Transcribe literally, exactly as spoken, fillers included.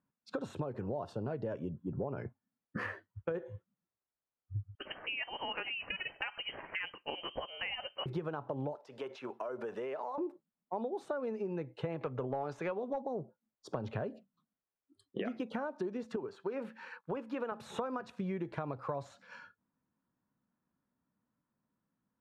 He's got a smoking wife, so no doubt you'd, you'd want to. But given up a lot to get you over there. I'm I'm also in, in the camp of the Lions to go, well, well, well, sponge cake. Yeah. You, you can't do this to us. We've we've given up so much for you to come across.